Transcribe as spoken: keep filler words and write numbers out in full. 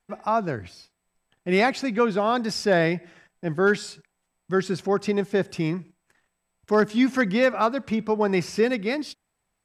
others. And he actually goes on to say in verse verses fourteen and fifteen, for if you forgive other people when they sin against